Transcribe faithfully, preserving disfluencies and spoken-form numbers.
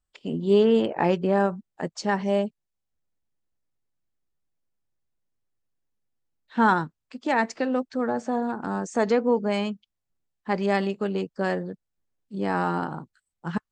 कि ये आइडिया अच्छा है। हाँ, क्योंकि आजकल लोग थोड़ा सा अ, सजग हो गए हैं हरियाली को लेकर, या